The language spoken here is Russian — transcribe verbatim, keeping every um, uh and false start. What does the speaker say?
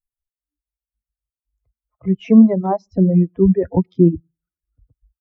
включи мне настя на ютубе окей